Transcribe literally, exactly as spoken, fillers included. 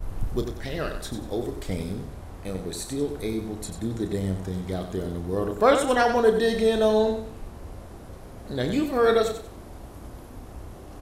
with parents who overcame and were still able to do the damn thing out there in the world. The first one I want to dig in on, now you've heard us